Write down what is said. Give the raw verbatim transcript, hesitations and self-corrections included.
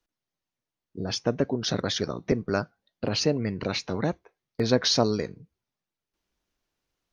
L'estat de conservació del temple, recentment restaurat, és excel·lent.